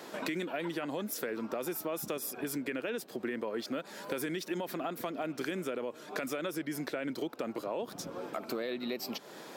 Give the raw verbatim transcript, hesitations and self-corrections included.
gingen eigentlich an Honsfeld. Und das ist was, das ist ein generelles Problem bei euch, ne? Dass ihr nicht immer von Anfang an drin seid. Aber kann es sein, dass ihr diesen kleinen Druck dann braucht? Aktuell die letzten